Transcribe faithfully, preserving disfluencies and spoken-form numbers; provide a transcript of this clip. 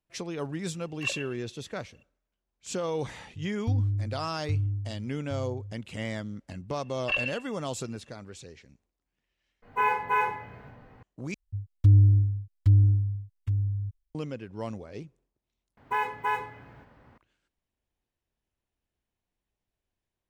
actually a reasonably serious discussion. So you and I and Nuno and Cam and Bubba and everyone else in this conversation, we limited runway.